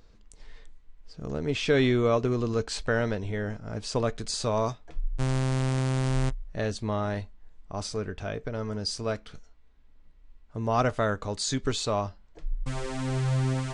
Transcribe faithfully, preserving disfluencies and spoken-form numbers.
So let me show you, I'll do a little experiment here. I've selected saw as my oscillator type, and I'm going to select a modifier called super saw.